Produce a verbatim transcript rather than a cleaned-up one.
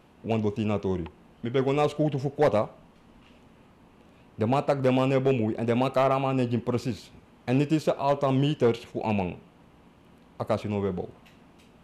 um doutrinatório. Me pegou na escuta foi quatro. De matak de mané bomui en de makara mané jim precies. En dit is de alta meters voor amang. Akasi no bebo.